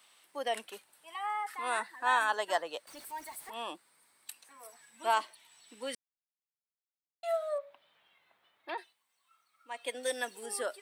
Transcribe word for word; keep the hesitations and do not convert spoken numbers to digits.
దానికి అలాగే అలాగే బూజు మా కింద ఉన్న బూజు